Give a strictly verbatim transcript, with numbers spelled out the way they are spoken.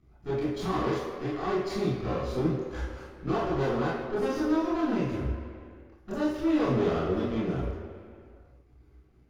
The guitarist, the I T person, not the diplomat, but there's another one, Adrian. Are there three on the island that you know?